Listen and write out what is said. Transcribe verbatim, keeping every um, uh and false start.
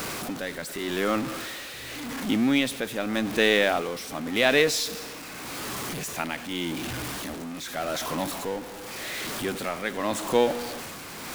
Junta de Castilla y León y muy especialmente a los familiares que están aquí, que algunas caras conozco y otras reconozco,